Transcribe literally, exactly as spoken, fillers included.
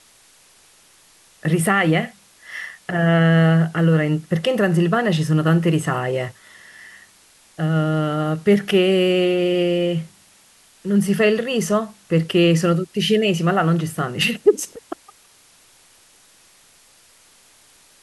Risaie? Eh, allora, in- perché in Transilvania ci sono tante risaie? Eh, perché non si fa il riso? Perché sono tutti cinesi, ma là non ci stanno i cinesi.